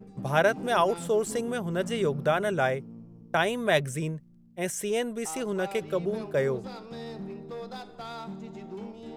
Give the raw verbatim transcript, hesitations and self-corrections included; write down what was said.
भारत में आउटसोर्सिंग में हुन जे योगदान लाइ टाइम मैगज़ीन ऐं सी एन बी सी हुन खे क़बूलु कयो।